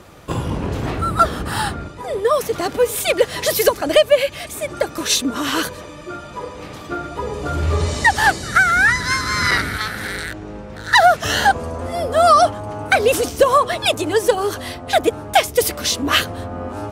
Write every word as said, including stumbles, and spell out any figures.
Non, c'est impossible! Je suis en train de rêver! C'est un cauchemar! Non! Allez-vous-en, les dinosaures! Je déteste ce cauchemar!